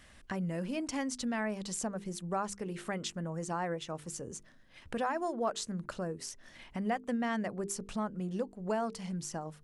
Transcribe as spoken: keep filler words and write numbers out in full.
I know he intends to marry her to some of his rascally Frenchmen or his Irish officers, but I will watch them close, and let the man that would supplant me look well to himself,